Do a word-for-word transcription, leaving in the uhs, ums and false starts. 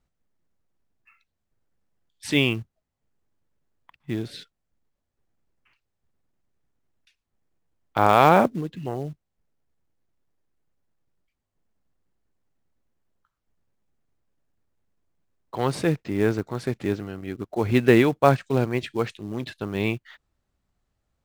Sim, isso. Ah, muito bom. Com certeza, com certeza, meu amigo. A corrida eu particularmente gosto muito também.